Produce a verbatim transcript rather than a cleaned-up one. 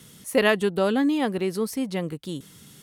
سراج الدولہ نے انگریزوں سے جنگ کی۔